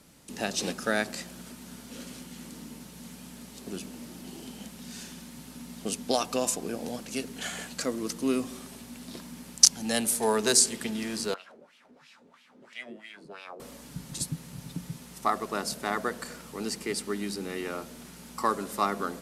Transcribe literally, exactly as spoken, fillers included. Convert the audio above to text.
Patching the crack. We'll just, we'll just block off what we don't want to get covered with glue. And then for this, you can use a just fiberglass fabric, or in this case, we're using a uh, carbon fiber and